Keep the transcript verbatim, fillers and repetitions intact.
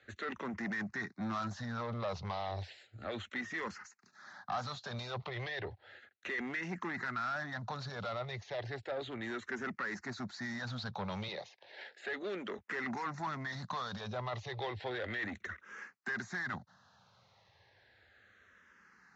Esto del continente no han sido las más auspiciosas. Ha sostenido primero que México y Canadá debían considerar anexarse a Estados Unidos, que es el país que subsidia sus economías. Segundo, que el Golfo de México debería llamarse Golfo de América. Tercero,